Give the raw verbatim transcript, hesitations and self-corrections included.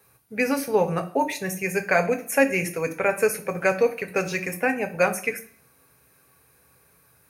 Безусловно, общность языка будет содействовать процессу подготовки в Таджикистане афганских